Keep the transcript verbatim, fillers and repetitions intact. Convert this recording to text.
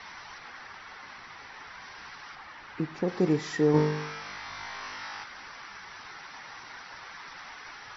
И что ты решил?